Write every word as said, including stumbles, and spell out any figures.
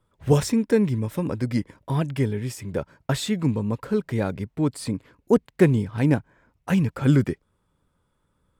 ꯋꯥꯁꯤꯡꯇꯟꯒꯤ ꯃꯐꯝ ꯑꯗꯨꯒꯤ ꯑꯥꯔꯠ ꯒꯦꯜꯂꯔꯤꯁꯤꯡꯗ ꯑꯁꯤꯒꯨꯝꯕ ꯃꯈꯜ ꯀꯌꯥꯒꯤ ꯄꯣꯠꯁꯤꯡ ꯎꯠꯀꯅꯤ ꯍꯥꯏꯅ ꯑꯩꯅ ꯈꯜꯂꯨꯗꯦ꯫